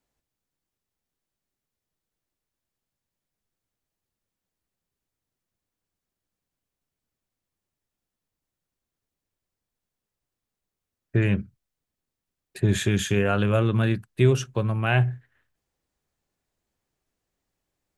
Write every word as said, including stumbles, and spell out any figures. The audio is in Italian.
Sì, sì, sì, sì, a livello meditativo secondo me